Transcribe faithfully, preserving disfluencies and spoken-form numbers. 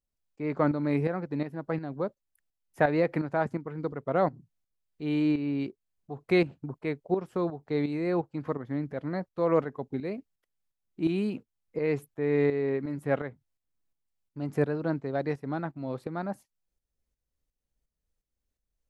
que cuando me dijeron que tenía que hacer una página web, sabía que no estaba cien por ciento preparado. Y busqué, busqué cursos, busqué videos, busqué información en internet, todo lo recopilé y este, me encerré. Me encerré durante varias semanas, como dos semanas.